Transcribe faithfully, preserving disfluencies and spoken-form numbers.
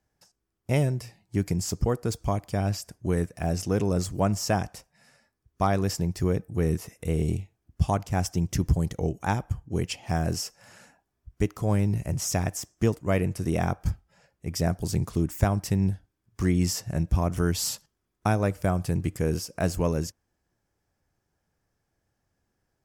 And you can support this podcast with as little as one sat by listening to it with a Podcasting two point oh app, which has Bitcoin and sats built right into the app. Examples include Fountain, Breeze, and Podverse. I like Fountain because, as well as